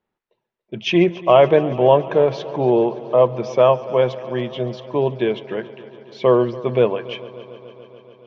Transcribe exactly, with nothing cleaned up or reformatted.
The Chief Ivan Blunka School of the Southwest Region School District serves the village.